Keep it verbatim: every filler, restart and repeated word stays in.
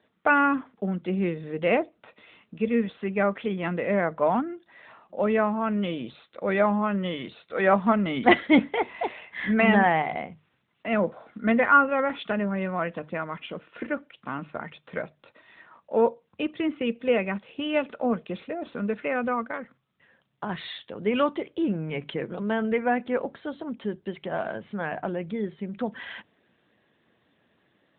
hosta, ont i huvudet, grusiga och kliande ögon. Och jag har nyst, och jag har nyst, och jag har nyst. Men, Nej. Jo, men det allra värsta det har ju varit att jag har varit så fruktansvärt trött. Och i princip legat helt orkeslös under flera dagar. Asch då, det låter inget kul. Men det verkar ju också som typiska såna här allergisymptom.